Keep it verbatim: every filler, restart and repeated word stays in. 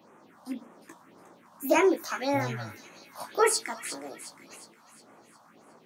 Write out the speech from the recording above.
全部食べないで、ここしか食べない。